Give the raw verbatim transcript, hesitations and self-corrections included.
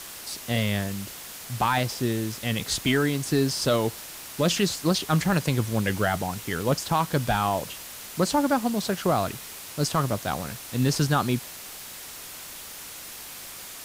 and biases and experiences. So let's just let's I'm trying to think of one to grab on here. Let's talk about let's talk about homosexuality. Let's talk about that one. And this is not me